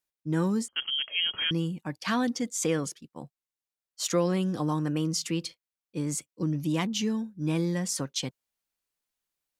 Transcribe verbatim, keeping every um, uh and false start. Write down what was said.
knows they are talented salespeople. Strolling along the main street is un viaggio nella società.